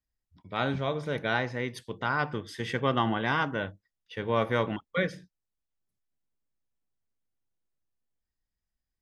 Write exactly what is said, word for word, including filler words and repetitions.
Vários jogos legais aí disputados. Você chegou a dar uma olhada? Chegou a ver alguma coisa?